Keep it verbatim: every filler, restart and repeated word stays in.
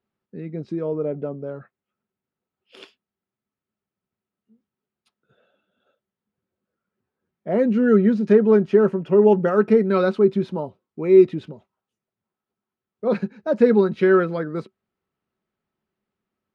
And you can see all that I've done there. Andrew, use the table and chair from Toy World Barricade. No, that's way too small. Way too small. Well, that table and chair is like this